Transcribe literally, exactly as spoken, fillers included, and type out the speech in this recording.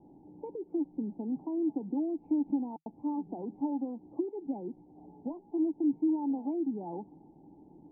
Debbie Christensen claims a Door church in El Paso told her who to date, what to listen to on the radio,